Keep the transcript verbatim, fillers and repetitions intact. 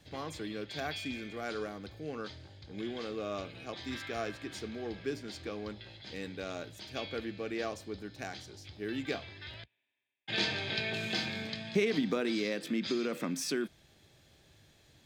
sponsor. You know, tax season's right around the corner, and we want to uh, help these guys get some more business going and uh, help everybody else with their taxes. Here you go. Hey everybody, yeah, it's me, Buddha from Surf.